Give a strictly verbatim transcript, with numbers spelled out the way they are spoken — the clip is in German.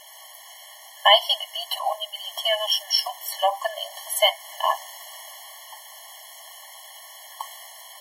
Reiche Gebiete ohne militärischen Schutz locken Interessenten an.